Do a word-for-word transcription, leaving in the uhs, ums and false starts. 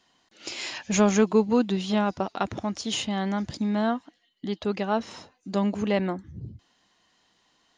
Georges Gobeau devient apprenti chez un imprimeur lithographe d'Angoulême.